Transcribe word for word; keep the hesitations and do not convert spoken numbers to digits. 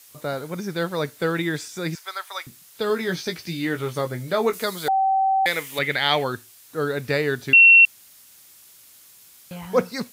that. What is he there for like thirty or he's been there for like thirty or sixty years or something. No one comes there of like an hour or a day or two. Yeah. What do you